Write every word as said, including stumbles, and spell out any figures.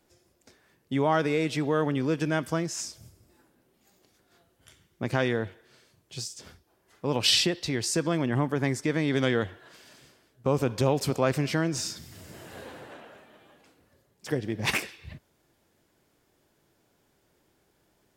You are the age you were when you lived in that place. Like how you're just a little shit to your sibling when you're home for Thanksgiving, even though you're both adults with life insurance. It's great to be back.